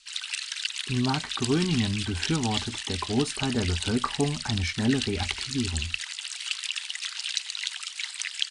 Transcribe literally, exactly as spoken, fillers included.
In Markgröningen befürwortet der Großteil der Bevölkerung eine schnelle Reaktivierung.